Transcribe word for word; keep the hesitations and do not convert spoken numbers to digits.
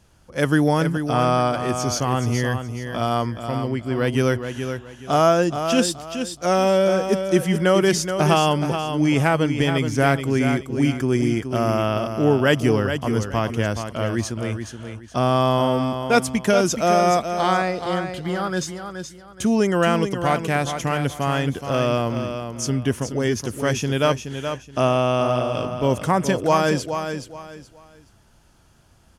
Everyone, Everyone uh, it's Hassan uh, here, here um, from um, the Weekly Regular. Regular. Uh, just, just uh, if, if you've noticed, um, um, we haven't we been haven't exactly, been exactly weekly uh, or, regular or regular on this podcast, on this podcast uh, recently. Uh, recently. Um, that's because, that's because uh, I am, to be honest, tooling around with the podcast, trying to find um, some different ways to freshen it up, uh, both content-wise.